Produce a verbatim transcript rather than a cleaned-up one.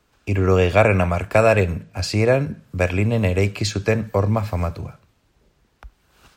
Hirurogeigarren hamarkadaren hasieran Berlinen eraiki zuten horma famatua.